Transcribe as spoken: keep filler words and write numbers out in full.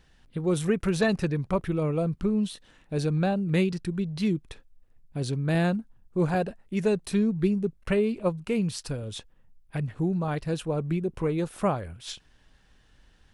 He was represented in popular lampoons as a man made to be duped, as a man who had hitherto been the prey of gamesters, and who might as well be the prey of friars.